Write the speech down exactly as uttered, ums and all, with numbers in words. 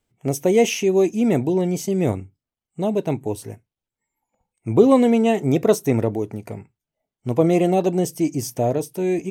Настоящее его имя было не Семен, но об этом после. Был он у меня непростым работником, но по мере надобности и старостою, и